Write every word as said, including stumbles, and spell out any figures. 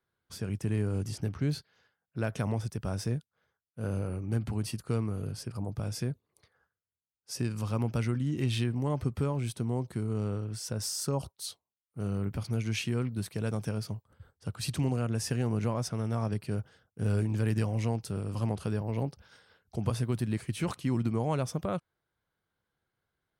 série télé euh, Disney plus. Là, clairement, c'était pas assez. Euh, même pour une sitcom, euh, c'est vraiment pas assez. C'est vraiment pas joli. Et j'ai moi un peu peur, justement, que euh, ça sorte euh, le personnage de She-Hulk de ce qu'elle a d'intéressant. C'est-à-dire que si tout le monde regarde la série en mode genre, ah, c'est un nanar avec euh, euh, une vallée dérangeante, euh, vraiment très dérangeante, qu'on passe à côté de l'écriture qui, au demeurant, a l'air sympa.